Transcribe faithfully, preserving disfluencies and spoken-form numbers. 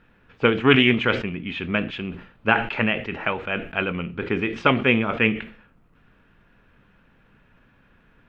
So it's really interesting that you should mention that connected health element, because it's something I think